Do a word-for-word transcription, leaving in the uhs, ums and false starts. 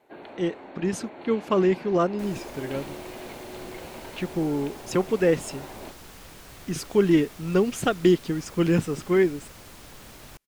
É por isso que eu falei aquilo lá no início, tá ligado? Tipo, se eu pudesse escolher não saber que eu escolhi essas coisas,